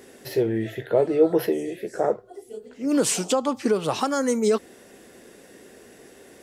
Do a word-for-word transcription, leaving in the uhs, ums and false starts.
ser vivificado e eu vou ser vivificado. 이거는 숫자도 필요 없어. 하나님이 역